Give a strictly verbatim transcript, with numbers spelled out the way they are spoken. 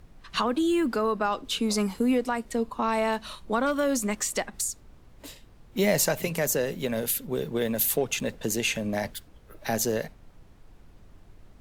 How do you go about choosing who you'd like to acquire? What are those next steps? Yes, I think as a, you know, we're, we're in a fortunate position that as a